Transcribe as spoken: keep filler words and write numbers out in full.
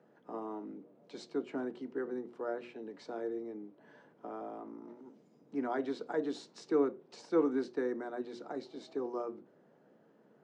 Um, just still trying to keep everything fresh and exciting, and um, you know, I just, I just still, still to this day, man, I just, I just still love